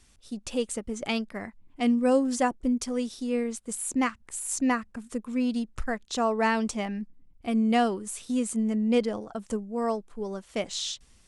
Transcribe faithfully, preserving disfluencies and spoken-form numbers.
He takes up his anchor and rows up until he hears the smack, smack of the greedy perch all round him, and knows he is in the middle of the whirlpool of fish.